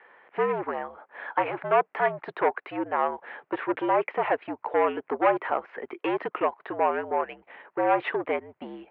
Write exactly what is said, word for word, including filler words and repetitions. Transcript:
Very well. I have not time to talk to you now, but would like to have you call at the White House at eight o'clock tomorrow morning, where I shall then be.